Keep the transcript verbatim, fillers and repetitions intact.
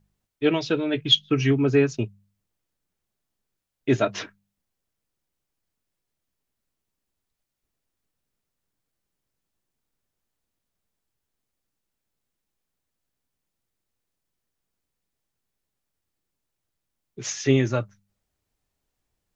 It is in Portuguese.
Eu não sei de onde é que isto surgiu, mas é assim. Exato. Sim, exato.